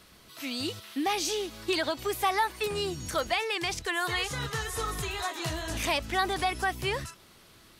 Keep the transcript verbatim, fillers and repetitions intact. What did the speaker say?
Puis, magie! Il repousse à l'infini. Trop belles les mèches colorées. Ses cheveux sont si radieux. Crée plein de belles coiffures.